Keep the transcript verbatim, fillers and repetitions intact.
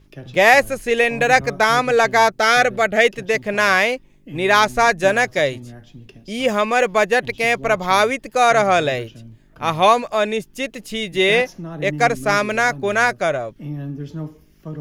Gas सिलेंडरक दाम लगातार बढ़ैत देखनाइ निराशाजनक अछि। ई हमर बजटकेँ प्रभावित कऽ रहल अछि आ हम अनिश्चित छी जे एकर सामना कोना करब।